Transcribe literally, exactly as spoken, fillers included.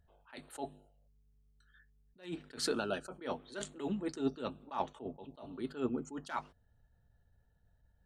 hạnh phúc. Đây thực sự là lời phát biểu rất đúng với tư tưởng bảo thủ của ông Tổng Bí thư Nguyễn Phú Trọng.